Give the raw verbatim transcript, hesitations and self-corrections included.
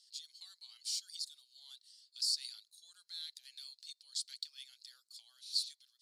Jim Harbaugh, I'm sure he's going to want a say on quarterback. I know people are speculating on Derek Carr and the stupid